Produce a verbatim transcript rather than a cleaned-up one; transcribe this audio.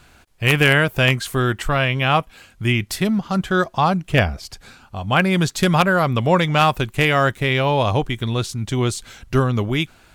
Hey there, thanks for trying out the Tim Hunter Oddcast. Uh, my name is Tim Hunter. I'm the Morning Mouth at K R K O. I hope you can listen to us during the week.